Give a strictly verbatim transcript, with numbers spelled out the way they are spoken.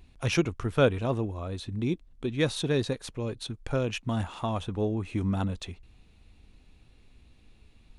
I should have preferred it otherwise, indeed, but yesterday's exploits have purged my heart of all humanity.